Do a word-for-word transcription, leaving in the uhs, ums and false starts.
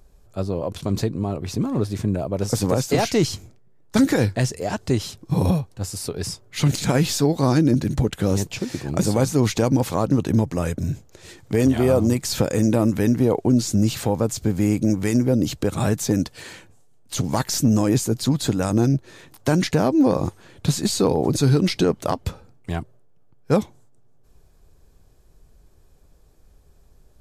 Also ob es beim zehnten Mal, ob ich es immer noch lustig finde, aber das, also, das ehrt dich. Danke. Es ehrt dich, oh. dass es so ist. Schon gleich so rein in den Podcast. Ja, Entschuldigung. Also weißt du, Sterben auf Raten wird immer bleiben. Wenn ja. wir nichts verändern, wenn wir uns nicht vorwärts bewegen, wenn wir nicht bereit sind zu wachsen, Neues dazu zu lernen, dann sterben wir. Das ist so. Unser Hirn stirbt ab. Ja. Ja.